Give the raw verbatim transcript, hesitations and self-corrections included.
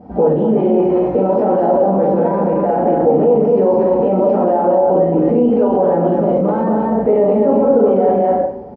con líderes, hemos hablado con personas afectadas del comercio, hemos hablado con el distrito, con la misma ESMAD, pero en esta oportunidad